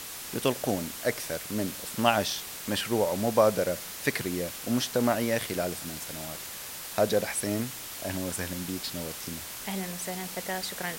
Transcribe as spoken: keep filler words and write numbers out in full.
يطلقون أكثر من اثني عشر مشروع ومبادرة فكرية ومجتمعية خلال ثمان سنوات. هاجر حسين، أهلا وسهلا بيك، نورتينا. أهلا وسهلا فتاة، شكرا